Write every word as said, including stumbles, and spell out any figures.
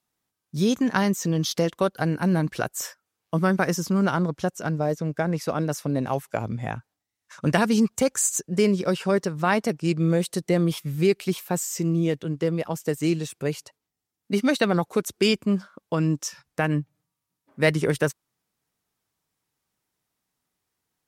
Jeden Einzelnen stellt Gott an einen anderen Platz. Und manchmal ist es nur eine andere Platzanweisung, gar nicht so anders von den Aufgaben her. Und da habe ich einen Text, den ich euch heute weitergeben möchte, der mich wirklich fasziniert und der mir aus der Seele spricht. Ich möchte aber noch kurz beten und dann werde ich euch das